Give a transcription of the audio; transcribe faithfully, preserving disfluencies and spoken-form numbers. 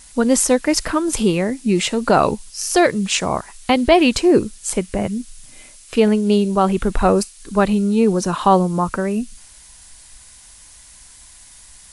When the circus comes here, you shall go, certain sure, and Betty too, said Ben, feeling mean while he proposed what he knew was a hollow mockery.